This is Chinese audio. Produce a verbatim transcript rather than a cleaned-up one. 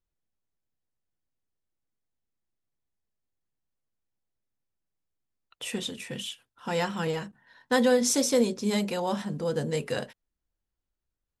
确实确实，好呀好呀，那就谢谢你今天给我很多的那个